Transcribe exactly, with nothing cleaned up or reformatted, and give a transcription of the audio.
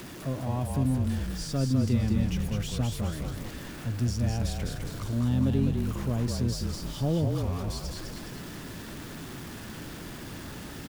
are often sudden damage or suffering, a disaster, calamity, crisis, holocaust,